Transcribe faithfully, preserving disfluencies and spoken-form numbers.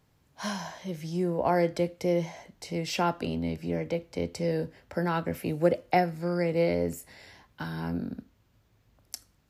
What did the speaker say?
if you are addicted to shopping, if you're addicted to pornography, whatever it is, um,